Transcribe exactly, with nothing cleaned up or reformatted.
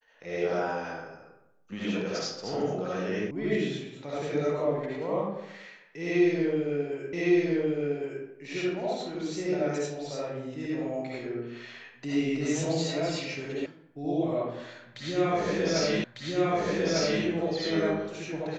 Et ben, plusieurs personnes vont galérer. Oui, je suis tout à fait d'accord avec toi. Et, euh, et euh, je pense que c'est la responsabilité donc, euh, des, des anciens, si je peux dire, pour euh, bien faire, bien faire supporter, supporter